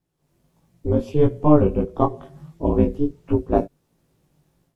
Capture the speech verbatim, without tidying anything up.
Monsieur Paul de Kock aurait dit tout platement.